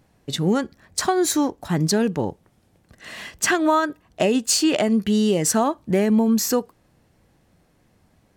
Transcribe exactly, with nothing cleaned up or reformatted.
좋은 천수 관절보, 창원 에이치 앤 비에서 내 몸속